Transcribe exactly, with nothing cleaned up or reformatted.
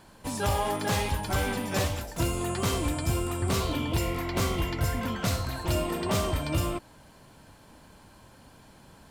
So make perfect.